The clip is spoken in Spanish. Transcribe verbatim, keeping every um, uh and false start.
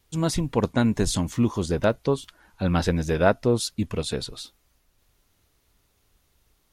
Los más importantes son flujos de datos, almacenes de datos y procesos.